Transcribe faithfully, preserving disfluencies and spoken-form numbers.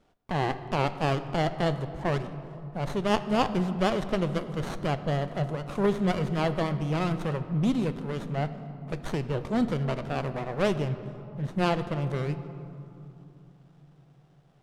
uh, uh, uh, of the party. Uh, so that, that, is, that is kind of the, the step of, of where charisma is now gone beyond sort of media charisma, like say Bill Clinton might have had or Ronald Reagan, and it's now becoming very